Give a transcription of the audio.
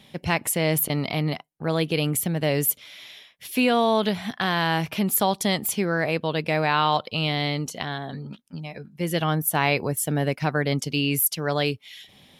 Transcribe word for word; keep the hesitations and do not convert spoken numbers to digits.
Capexis and, and really getting some of those field uh, consultants who are able to go out and, um, you know, visit on site with some of the covered entities to really